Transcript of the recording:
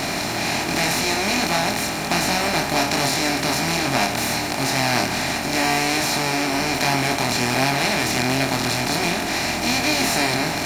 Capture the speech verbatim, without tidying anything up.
de cien mil watts pasaron a cuatrocientos mil watts. O sea, ya es un, un cambio considerable de cien mil a cuatrocientos mil. Y dicen